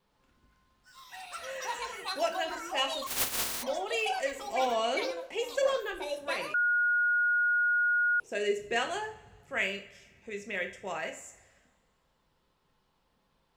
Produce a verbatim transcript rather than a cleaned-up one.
What number spouse? Morty is on. He's still on number three. So there's Bella Frank, who's married twice.